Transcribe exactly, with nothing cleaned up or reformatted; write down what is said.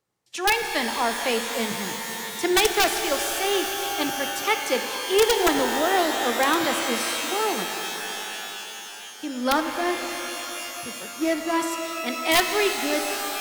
Strengthen our faith in him to make us feel safe and protected even when the world around us is swirling. He loves us, he forgives us, and every good